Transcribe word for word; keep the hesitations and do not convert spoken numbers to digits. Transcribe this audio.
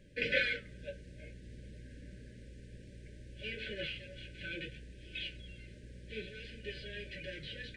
He, for the most part, it wasn't designed to digest